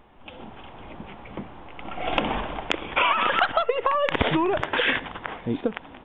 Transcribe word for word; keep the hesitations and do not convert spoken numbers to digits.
Ja, stora! Eita.